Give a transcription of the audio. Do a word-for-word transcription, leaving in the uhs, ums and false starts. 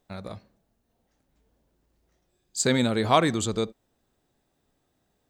seminari hariduse tõttu